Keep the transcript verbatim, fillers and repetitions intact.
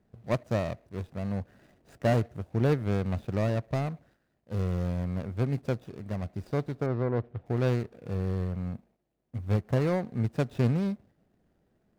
וואטסאפ, יש לנו סקייפ וכולי, ומה שלא היה פעם, ומצד גם הטיסות יותר זולות וכולי, וכיום מצד שני,